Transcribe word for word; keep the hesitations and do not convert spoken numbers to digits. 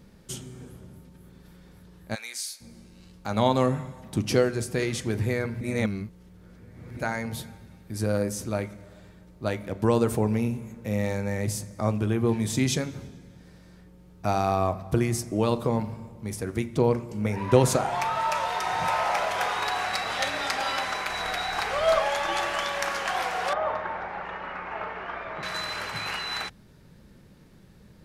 And it's an honor to share the stage with him. In times, it's, a, it's like like a brother for me, and he's an unbelievable musician. Uh, please welcome Mister Victor Mendoza.